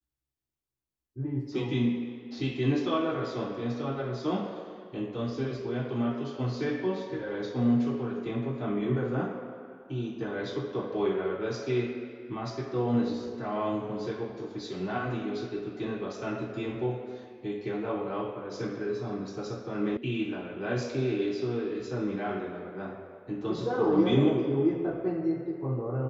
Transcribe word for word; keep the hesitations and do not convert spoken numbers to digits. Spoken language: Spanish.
Sí, Listo. ti- sí, tienes toda la razón, tienes toda la razón. Entonces voy a tomar tus consejos. Te agradezco mucho por el tiempo también, ¿verdad? Y te agradezco tu apoyo. La verdad es que más que todo necesitaba un consejo profesional y yo sé que tú tienes bastante tiempo eh, que has laborado para esa empresa donde estás actualmente y la verdad es que eso es admirable, la verdad. Sí, Entonces, claro, por lo mismo, obviamente, yo voy a estar pendiente cuando abran